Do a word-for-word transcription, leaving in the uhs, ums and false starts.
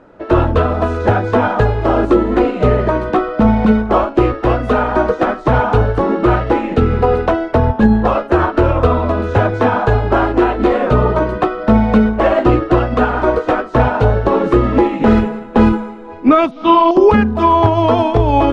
No Soweto